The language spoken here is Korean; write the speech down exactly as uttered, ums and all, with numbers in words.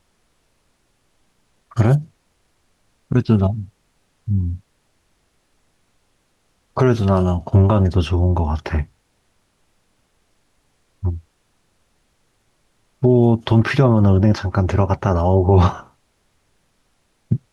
그래? 그래도 나, 음, 그래도 나는 공간이 더 좋은 것 같아. 음. 뭐, 돈 필요하면 은행 잠깐 들어갔다 나오고,